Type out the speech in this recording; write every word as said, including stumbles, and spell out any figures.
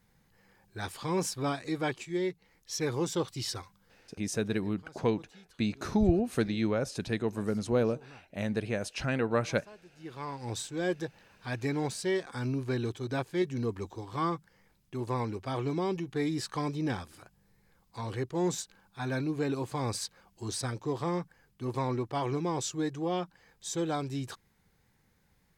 La France va évacuer ses ressortissants. He said that it would, quote, be cool for the U S to take over Venezuela, and that he asked China, Russia... L'Iran en Suède a dénoncé un nouvel autodafé du noble Coran devant le Parlement du pays scandinave, en réponse à la nouvelle offense au Saint-Coran devant le Parlement suédois ce lundi.